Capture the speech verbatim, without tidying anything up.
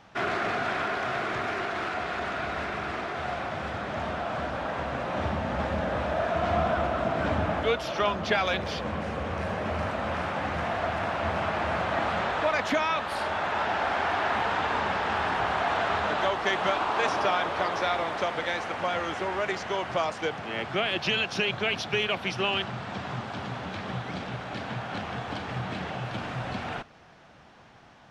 Good, strong challenge. What a chance! The goalkeeper this time comes out on top against the player who's already scored past him. Yeah, great agility, great speed off his line.